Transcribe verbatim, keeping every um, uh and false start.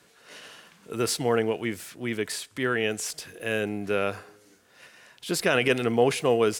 this morning, what we've we've experienced, and uh, just kind of getting emotional was